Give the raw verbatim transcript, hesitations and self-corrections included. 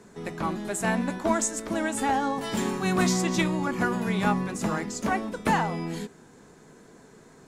The compass and the course is clear as hell. We wish that you would hurry up and strike, strike the bell.